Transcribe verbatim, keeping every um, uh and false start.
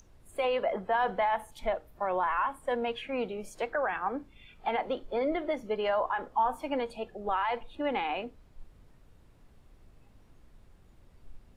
save the best tip for last, so make sure you do stick around. And at the end of this video, I'm also going to take live Q and A.